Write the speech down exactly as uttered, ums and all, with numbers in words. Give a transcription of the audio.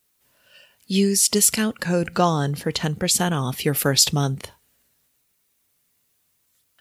Use discount code GONE for ten percent off your first month.